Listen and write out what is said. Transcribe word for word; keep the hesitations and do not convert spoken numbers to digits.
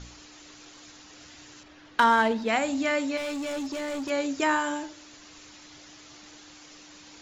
Ah, yeah, yeah, yeah, yeah, yeah, yeah, yeah.